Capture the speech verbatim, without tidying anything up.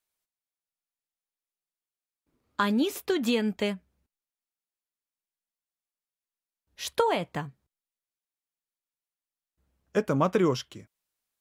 Они студенты. Что это? Это матрешки.